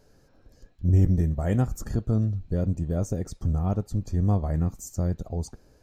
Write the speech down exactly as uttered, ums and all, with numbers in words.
Neben den Weihnachtskrippen werden diverse Exponate zum Thema Weihnachtszeit ausgestellt.